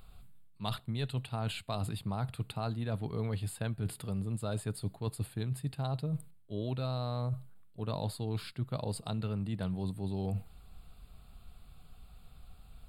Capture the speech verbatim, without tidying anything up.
Macht mir total Spaß. Ich mag total Lieder, wo irgendwelche Samples drin sind, sei es jetzt so kurze Filmzitate oder, oder auch so Stücke aus anderen Liedern, wo, wo so